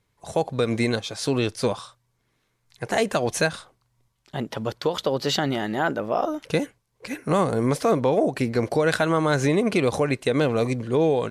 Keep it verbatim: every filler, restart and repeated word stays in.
חוק במדינה שאסור לרצוח, אתה היית רוצח? אתה בטוח שאתה רוצה שאני אענה על דבר הזה? כן, כן, לא, מה זאת אומרת, ברור, כי גם כל אחד מהמאזינים כאילו יכול להתיימר ולהגיד, לא,